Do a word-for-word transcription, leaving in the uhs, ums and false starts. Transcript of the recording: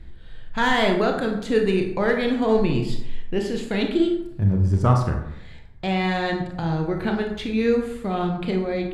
Hi, welcome to the Oregon Homies. This is Frankie. And this is Oscar. And uh, we're coming to you from K Y